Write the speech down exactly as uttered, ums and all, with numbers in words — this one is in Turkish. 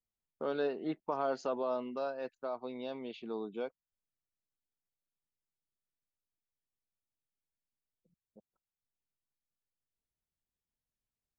Böyle ilkbahar sabahında etrafın yemyeşil olacak.